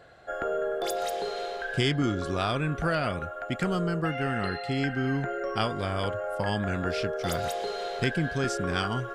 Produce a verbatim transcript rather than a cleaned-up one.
K B Oo's Loud and Proud. Become a member during our K B Oo Out Loud Fall Membership Drive, taking place now